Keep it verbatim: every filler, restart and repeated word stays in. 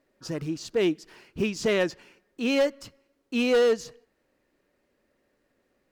that he speaks. He says, it is